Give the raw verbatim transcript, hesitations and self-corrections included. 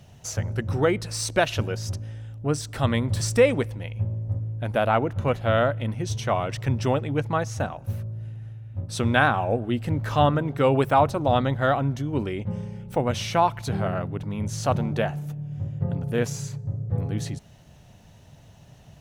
the great specialist was coming to stay with me, and that I would put her in his charge conjointly with myself. So now we can come and go without alarming her unduly, for a shock to her would mean sudden death, and this, in Lucy's